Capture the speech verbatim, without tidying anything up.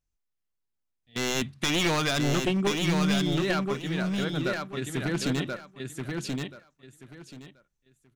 Eh, te digo, o sea, no tengo te digo, o sea, ni idea, porque mira, te voy a contar, este fui al cine, este fui al cine, este fui al cine, este